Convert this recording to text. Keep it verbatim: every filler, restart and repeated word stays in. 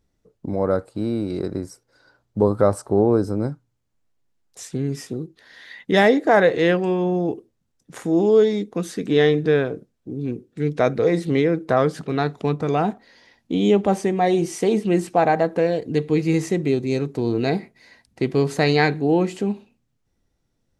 moram aqui, eles bancam as coisas, né? Sim, sim. E aí, cara, eu fui conseguir ainda hum, juntar dois mil e tal, segunda conta lá. E eu passei mais seis meses parado até depois de receber o dinheiro todo, né? Tipo, eu saí em agosto.